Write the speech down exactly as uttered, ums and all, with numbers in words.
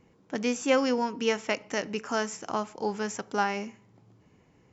but this year we won't be affected because of oversupply